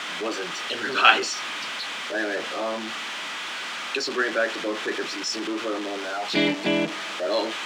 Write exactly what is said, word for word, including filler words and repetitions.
wasn't improvised. But anyway, um, guess we'll bring it back to both pickups and single, put them on now. Right on.